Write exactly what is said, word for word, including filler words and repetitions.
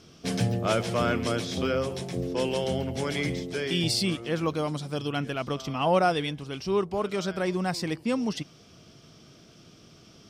Y sí, es lo que vamos a hacer durante la próxima hora de Vientos del Sur, porque os he traído una selección musical